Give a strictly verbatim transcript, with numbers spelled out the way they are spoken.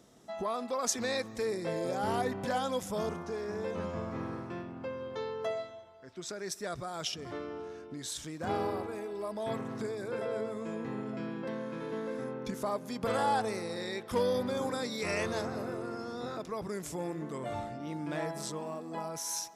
Quando la si mette al pianoforte e tu saresti a pace di sfidare la morte, ti fa vibrare come una iena proprio in fondo, in mezzo alla